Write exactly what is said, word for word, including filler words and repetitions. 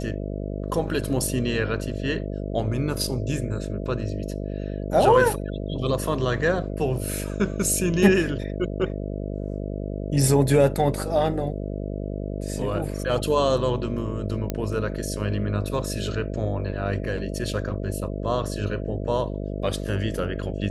été complètement signé et ratifié en mille neuf cent dix-neuf, mais pas dix-huit. Ah Genre, il ouais? fallait attendre la fin de la guerre pour signer. le- Ils ont dû attendre un an. C'est Ouais, ouf. c'est à toi alors de me, de me poser la question éliminatoire. Si je réponds, on est à égalité, chacun paye sa part. Si je réponds pas, bah, je t'invite avec rempli